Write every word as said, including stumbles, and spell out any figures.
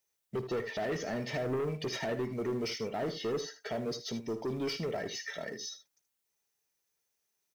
Mit der Kreiseinteilung des Heiligen Römischen Reiches kam es zum Burgundischen Reichskreis.